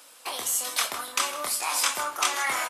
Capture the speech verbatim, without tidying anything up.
Dice que hoy me gusta un poco más.